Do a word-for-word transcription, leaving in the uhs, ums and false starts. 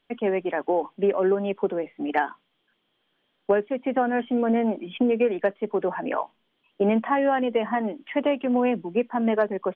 계획이라고 미 언론이 보도했습니다. 월스트리트저널 신문은 이십육 일 이같이 보도하며 이는 타이완에 대한 최대 규모의 무기 판매가 될 것이라고